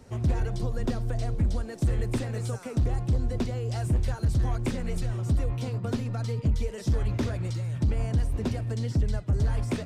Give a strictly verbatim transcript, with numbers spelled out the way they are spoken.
Gotta pull it out for everyone that's in attendance. Okay, back in the day as a college park tenant, still can't believe I didn't get a shorty pregnant. Man, that's the definition of a life sentence.